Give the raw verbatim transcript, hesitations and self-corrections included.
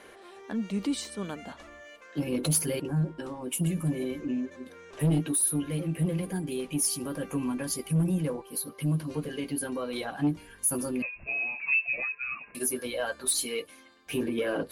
안 뒤뒤시 쏘난다. 네, 디스레나 춘주군의 변에 또 솔레 변에 레단데 디스심바다 좀 만다시 테마니레 오케소 테모 탐보데 레디 잠바야 아니 삼삼네 이거지야 도시 필리아